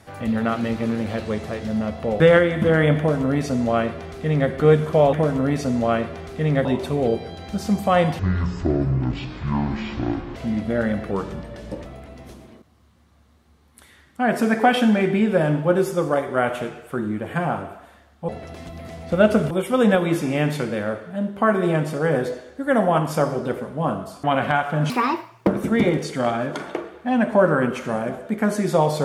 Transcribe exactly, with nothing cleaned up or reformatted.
and you're not making any headway tightening that bolt. Very, very important reason why getting a good quality, important reason why getting a tool with some fine teeth on this gear set can be very important. All right, so the question may be then, what is the right ratchet for you to have? Well, so that's a, there's really no easy answer there, and part of the answer is you're going to want several different ones. You want a half inch drive, a three eighths drive, and a quarter inch drive, because these all serve